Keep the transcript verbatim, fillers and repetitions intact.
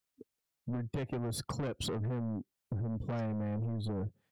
ridiculous clips of him him playing, man. He's a